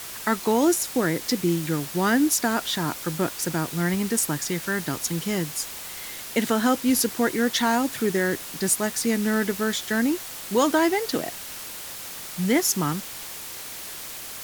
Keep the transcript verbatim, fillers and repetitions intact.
Our goal is for it to be your one-stop shop for books about learning and dyslexia for adults and kids. If it'll help you support your child through their dyslexia neurodiverse journey, we'll dive into it. This month,